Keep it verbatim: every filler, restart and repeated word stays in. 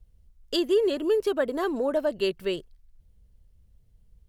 ఇది నిర్మించబడిన మూడవ గేట్వే.